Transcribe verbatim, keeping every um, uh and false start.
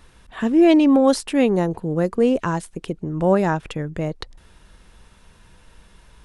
"Have you any more string, Uncle Wiggily?" asked the kitten boy after a bit.